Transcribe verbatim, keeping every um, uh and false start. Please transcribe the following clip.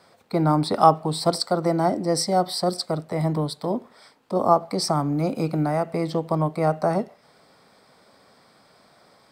के नाम से आपको सर्च कर देना है। जैसे आप सर्च करते हैं दोस्तों तो आपके सामने एक नया पेज ओपन होके आता है।